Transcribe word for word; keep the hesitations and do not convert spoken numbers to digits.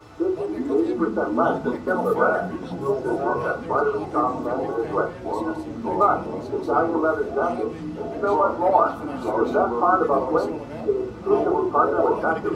eighty percent less than similar brands. You'll have buttery soft leather sweatshirts. But Italian leather jackets and so much more. The best part about Quince is exclusively partner with Texas